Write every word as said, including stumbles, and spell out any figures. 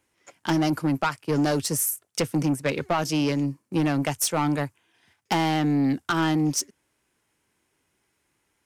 And then coming back, you'll notice different things about your body and, you know, and get stronger. Um, and